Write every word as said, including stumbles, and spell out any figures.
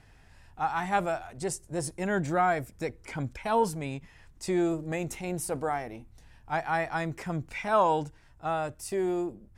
Uh, I have a, just this inner drive that compels me to maintain sobriety. I, I, I'm compelled uh, to